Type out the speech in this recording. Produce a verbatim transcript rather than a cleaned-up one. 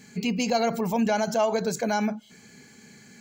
ATP का अगर full form जानना चाहोगे तो इसका नाम